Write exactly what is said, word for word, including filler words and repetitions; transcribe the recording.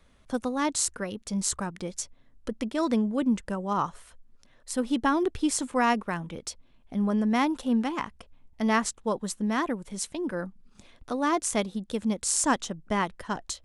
So the lad scraped and scrubbed it, but the gilding wouldn't go off. So he bound a piece of rag round it, and when the man came back and asked what was the matter with his finger, the lad said he'd given it such a bad cut.